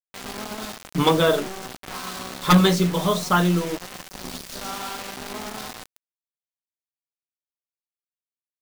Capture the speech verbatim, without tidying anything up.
मगर हम में से बहुत सारे लोग